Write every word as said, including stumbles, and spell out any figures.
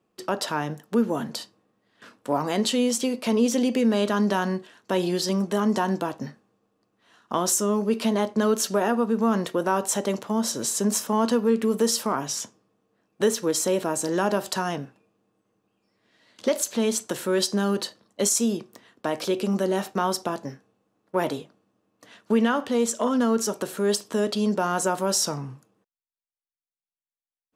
or time we want. Wrong entries can easily be made undone by using the Undone button. Also, we can add notes wherever we want without setting pauses, since Photo will do this for us. This will save us a lot of time. Let's place the first note, a C, by clicking the left mouse button. Ready. We now place all notes of the first thirteen bars of our song.